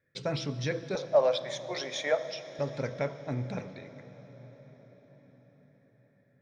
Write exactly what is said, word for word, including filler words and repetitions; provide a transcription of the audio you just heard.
Estan subjectes a les disposicions del Tractat Antàrtic.